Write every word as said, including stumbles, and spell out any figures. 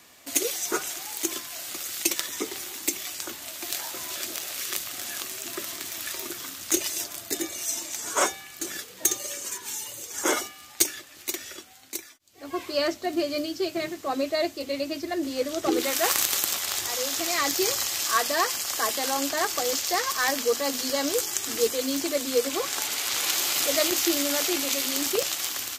পেঁয়াজটা ভেজে নিয়েছি। এখানে একটা টমেটো কেটে রেখেছিলাম, দিয়ে দেবো টমেটোটা। আর এখানে আছে আদা, কাঁচা লঙ্কা কয়েকটা আর গোটা জিরা আমি বেটে নিয়েছি, এটা দিয়ে দেবো। এটা আমি শিলনোড়াতেই বেটে নিয়েছি।